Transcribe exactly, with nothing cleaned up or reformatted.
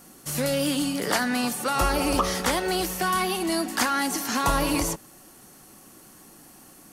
Free, let me fly, let me find new kinds of highs.